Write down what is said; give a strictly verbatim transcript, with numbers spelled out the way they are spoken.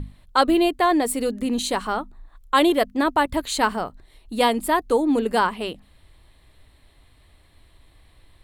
अभिनेता नसीरुद्दीन शाह आणि रत्ना पाठक शाह यांचा तो मुलगा आहे.